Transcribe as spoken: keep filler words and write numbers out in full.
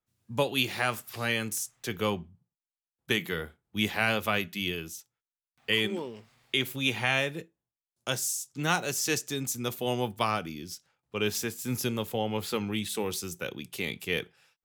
But we have plans to go bigger. We have ideas. And cool. if we had a, not assistance in the form of bodies, but assistance in the form of some resources that we can't get,